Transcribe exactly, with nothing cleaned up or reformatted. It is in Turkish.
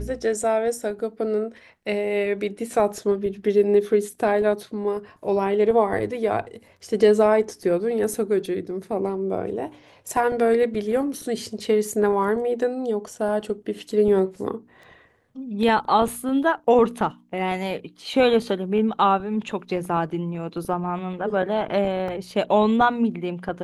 Bize Ceza ve Sagopa'nın eee, bir diss atma, birbirini freestyle atma olayları vardı. Ya işte Ceza'yı tutuyordun ya Sagocuydun falan böyle. Sen böyle biliyor musun, işin içerisinde var mıydın yoksa çok bir fikrin yok mu? Ya aslında orta. Yani şöyle söyleyeyim, benim abim çok Ceza dinliyordu zamanında, böyle eee, şey ondan bildiğim kadarıyla